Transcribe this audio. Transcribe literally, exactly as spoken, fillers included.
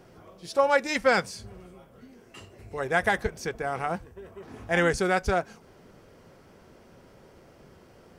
You stole my defense. Boy, that guy couldn't sit down, huh? Anyway, so that's a.